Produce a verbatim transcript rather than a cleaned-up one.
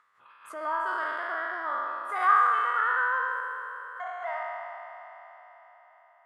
Se le hace carita con el cajón. Se le hace carita con el cajón.